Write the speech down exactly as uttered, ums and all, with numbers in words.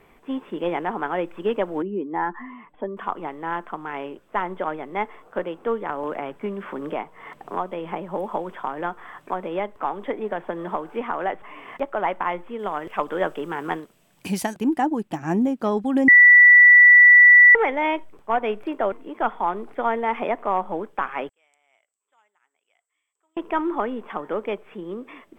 支持嘅人啦，同埋我哋自己嘅會員啊、信託人啊，同埋贊助人呢，佢哋都有誒捐款嘅。我哋係好好彩咯，我哋一講出呢個信號之後呢，一個禮拜之內籌到有幾萬蚊。其實點解會揀呢個烏攣？因為呢，我哋知道呢個旱災呢係一個好大嘅災難嚟嘅，基金可以籌到嘅錢